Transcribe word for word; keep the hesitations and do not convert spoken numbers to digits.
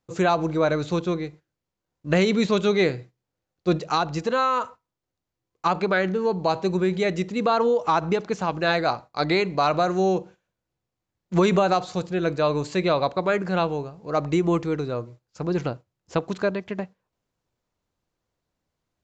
तो फिर आप उनके बारे में सोचोगे। नहीं भी सोचोगे तो आप जितना आपके माइंड में वो बातें घूमेंगी या जितनी बार वो आदमी आपके सामने आएगा अगेन बार बार वो वही बात आप सोचने लग जाओगे। उससे क्या होगा, आपका माइंड खराब होगा और आप डीमोटिवेट हो जाओगे। समझ ना, सब कुछ कनेक्टेड है।